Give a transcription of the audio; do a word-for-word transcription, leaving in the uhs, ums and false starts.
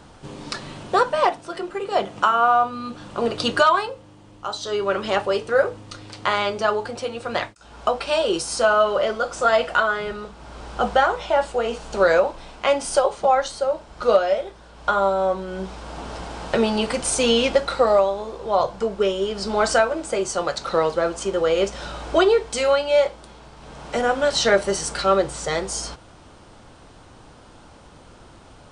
Not bad. It's looking pretty good. Um, I'm going to keep going. I'll show you when I'm halfway through, and uh, we'll continue from there. Okay, so it looks like I'm about halfway through, and so far so good. Um, I mean, you could see the curl, well, the waves more so. I wouldn't say so much curls, but I would see the waves. When you're doing it, and I'm not sure if this is common sense,